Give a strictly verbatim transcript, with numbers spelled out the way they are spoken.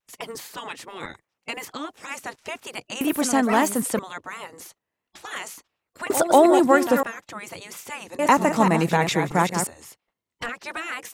and so much more. And it's all priced at fifty to eighty percent less than similar brands. Plus, Quince only works with factories that use safe and ethical manufacturing practices. Pack your bags